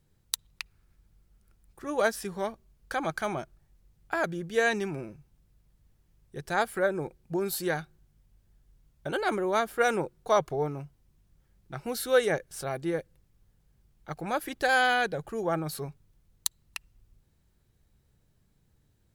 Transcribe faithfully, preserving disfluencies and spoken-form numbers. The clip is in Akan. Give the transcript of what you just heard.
Kuruwa si hɔ kamakama a biribiara nni mu. Yɛtaa frɛ no bonsua. Ɛno na mmerewa frɛ no kɔɔpoo no. N'ahosuo yɛ sradeɛ. Akoma fitaa da kuruwa no so.